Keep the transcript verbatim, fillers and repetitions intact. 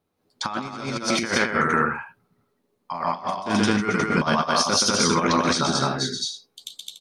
Tanya's character are often driven by obsessive erotic desires.